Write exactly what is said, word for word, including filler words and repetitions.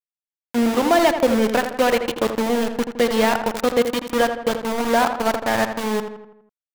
mundu mailako migrazioarekiko dugun ikuspegia oso desitxuratua dugula ohartarazi du.